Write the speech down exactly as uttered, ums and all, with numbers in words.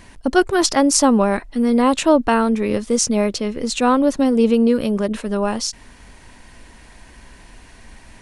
A book must end somewhere, and the natural boundary of this narrative is drawn with my leaving New England for the West.